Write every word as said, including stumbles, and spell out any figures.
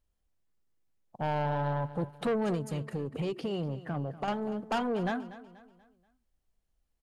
어, 보통은 이제 그 베이킹이니까 뭐 빵, 빵이나